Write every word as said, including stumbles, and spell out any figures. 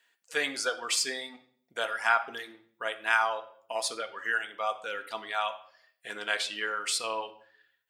things that we're seeing that are happening right now, also that we're hearing about that are coming out in the next year or so.